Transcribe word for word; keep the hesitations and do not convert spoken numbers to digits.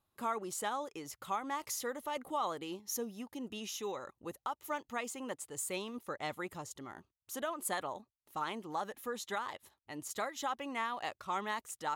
Car we sell is CarMax certified quality, so you can be sure with upfront pricing that's the same for every customer. So don't settle. Find love at first drive and start shopping now at CarMax dot